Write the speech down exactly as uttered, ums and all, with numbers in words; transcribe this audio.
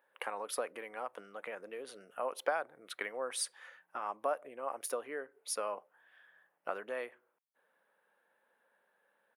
kind of looks like getting up and looking at the news and, oh, it's bad and it's getting worse. Um, but, you know, I'm still here. So another day.